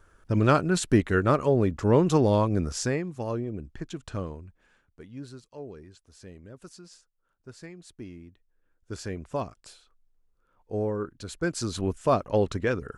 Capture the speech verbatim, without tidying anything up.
The monotonous speaker not only drones along in the same volume and pitch of tone, but uses always the same emphasis, the same speed, the same thoughts, or dispenses with thought altogether.